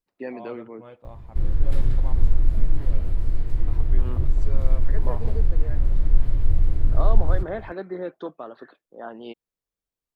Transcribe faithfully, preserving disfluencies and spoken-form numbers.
جامد اه قوي دارك برضه. نايت اه حبيته، انا طبعا ما حبيته، مم. بس آه، الحاجات دي ما قديمه هو جدا يعني. اه ما هي ما هي الحاجات دي هي التوب على فكره يعني.